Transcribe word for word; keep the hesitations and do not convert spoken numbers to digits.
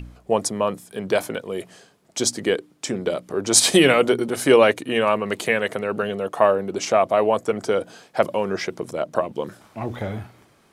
once a month indefinitely just to get tuned up, or just, you know, to, to feel like, you know, I'm a mechanic and they're bringing their car into the shop. I want them to have ownership of that problem. Okay.